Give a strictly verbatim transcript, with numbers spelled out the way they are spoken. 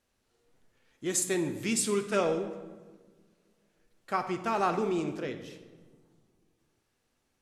Este în visul tău capitala lumii întregi.